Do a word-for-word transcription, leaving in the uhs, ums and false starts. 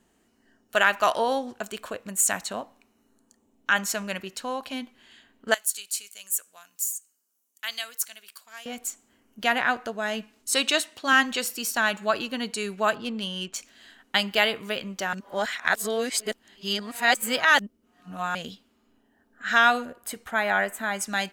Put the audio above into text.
But I've got all of the equipment set up. And so I'm going to be talking. Let's do two things at once. I know it's going to be quiet. Get it out the way. So just plan, just decide what you're going to do, what you need, and get it written down. How to prioritize my